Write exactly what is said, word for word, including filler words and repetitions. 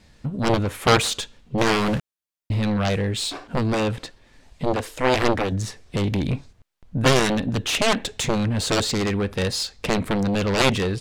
one of the first known hymn writers who lived in the three hundreds A D. Then, the chant tune associated with this came from the Middle Ages,